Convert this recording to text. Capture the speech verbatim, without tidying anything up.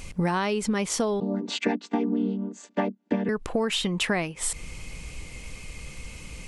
Rise, my soul, and stretch thy wings, thy better portion trace.